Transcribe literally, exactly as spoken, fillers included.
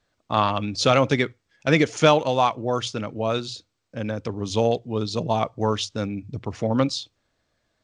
Um, so I don't think it, I think it felt a lot worse than it was, and that the result was a lot worse than the performance.